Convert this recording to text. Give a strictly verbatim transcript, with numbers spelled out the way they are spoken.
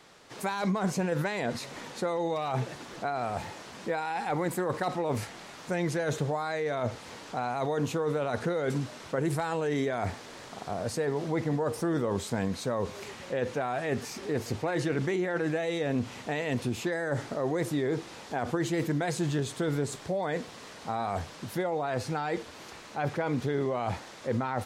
five months in advance. So, uh, uh, yeah, I went through a couple of things as to why uh, uh, I wasn't sure that I could, but he finally uh, uh, said, well, we can work through those things. So it, uh, it's it's a pleasure to be here today and, and to share uh, with you. I appreciate the messages to this point. Uh, Phil, last night, I've come to uh, admire